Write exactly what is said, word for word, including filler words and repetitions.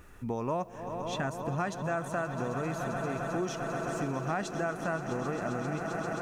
بالا شصت و هشت درصد دارای سطوح خشک، سی و هشت درصد دارای علائم